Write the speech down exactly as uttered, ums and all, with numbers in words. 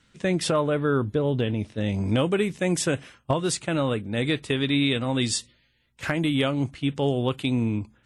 thinks I'll ever build anything. Nobody thinks uh, all this kind of like negativity and all these kind of young people looking